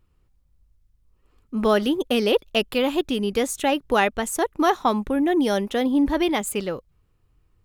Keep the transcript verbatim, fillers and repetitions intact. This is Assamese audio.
বলিং এলে'ত একেৰাহে তিনিটা ষ্ট্ৰাইক পোৱাৰ পাছত মই সম্পূৰ্ণ নিয়ন্ত্ৰণহীনভাৱে নাচিলোঁ।